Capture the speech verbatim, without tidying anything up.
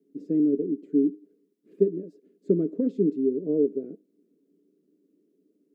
the same way that we treat fitness. So my question to you, all of that,